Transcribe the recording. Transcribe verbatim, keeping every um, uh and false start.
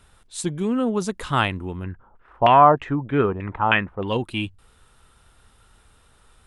Siguna was a kind woman, far too good and kind for Loki.